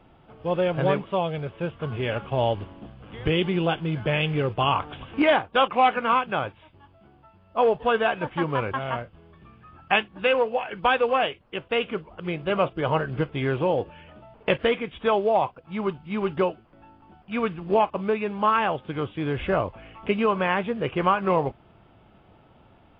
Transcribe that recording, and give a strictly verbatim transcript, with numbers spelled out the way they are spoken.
Well, they have and one they... song in the system here called Baby Let Me Bang Your Box. Yeah, Doug Clark and the Hot Nuts. Oh, we'll play that in a few minutes. All right. And they were, by the way, if they could, I mean, they must be one hundred fifty years old. If they could still walk, you would you would go, you would walk a million miles to go see their show. Can you imagine? They came out normal.